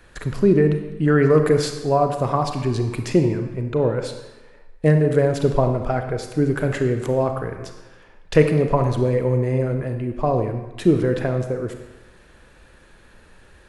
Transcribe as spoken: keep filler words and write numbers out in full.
Completed, Eurylochus lodged the hostages in Cotinium, in Doris, and advanced upon Naupactus through the country of Philocrates, taking upon his way Oeneon and Eupolium, two of their towns that were